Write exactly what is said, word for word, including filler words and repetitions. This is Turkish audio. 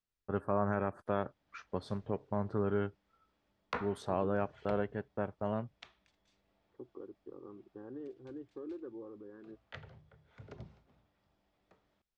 falan her hafta şu basın toplantıları, bu sahada yaptığı hareketler falan. Çok garip bir adam. Yani hani şöyle de bu arada yani